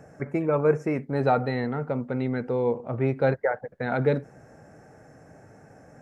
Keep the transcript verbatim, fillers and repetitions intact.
working hours ही इतने ज्यादा हैं ना कंपनी में, तो अभी कर क्या सकते हैं अगर